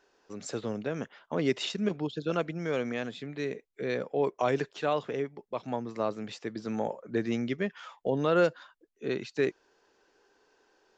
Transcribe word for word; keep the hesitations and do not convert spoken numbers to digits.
sezonu değil mi? Ama yetişir mi bu sezona bilmiyorum yani. Şimdi e, o aylık kiralık ev bakmamız lazım işte bizim o dediğin gibi. Onları e, işte